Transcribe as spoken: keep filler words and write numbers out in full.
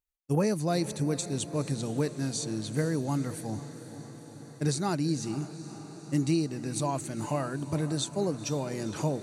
The way of life to which this book is a witness is very wonderful. It is not easy. Indeed, it is often hard, but it is full of joy and hope.